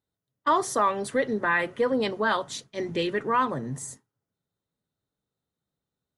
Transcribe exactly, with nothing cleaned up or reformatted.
All songs written by Gillian Welch and David Rawlings.